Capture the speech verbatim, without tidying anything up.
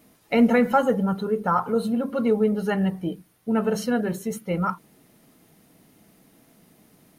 Entra in fase di maturità lo sviluppo di Windows N T, una versione del sistema